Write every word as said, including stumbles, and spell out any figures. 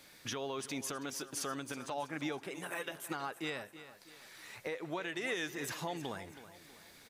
Joel Osteen sermons, sermons and it's all going to be okay. No, that, that's not it. it. What it is is humbling.